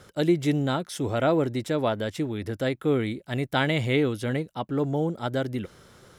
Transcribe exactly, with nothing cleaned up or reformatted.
अली जिन्नाक सुहरावर्दीच्या वादाची वैधताय कळ्ळी आनी ताणें हे येवजणेक आपलो मौन आदार दिलो.